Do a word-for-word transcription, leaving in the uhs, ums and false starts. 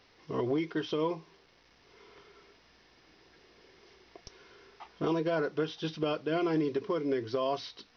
or a week or so. Finally got it just about done. I need to put an exhaust